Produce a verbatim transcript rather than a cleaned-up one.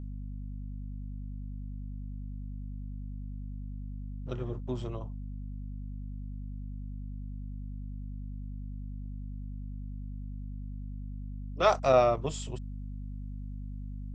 ده ليفركوزن اه. لا آه، بص بص